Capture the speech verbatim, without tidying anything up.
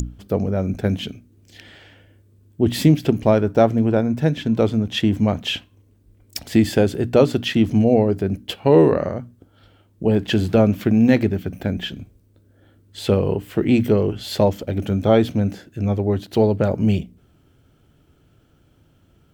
It's done without intention, which seems to imply that davening without intention doesn't achieve much. So he says it does achieve more than Torah, which is done for negative intention. So for ego, self-aggrandizement, in other words, it's all about me.